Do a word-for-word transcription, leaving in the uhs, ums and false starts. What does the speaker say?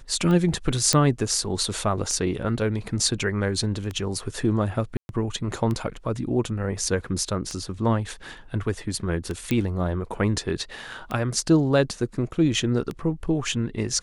striving to put aside this source of fallacy and only considering those individuals with whom I have been brought in contact by the ordinary circumstances of life, and with whose modes of feeling I am acquainted, I am still led to the conclusion that the proportion is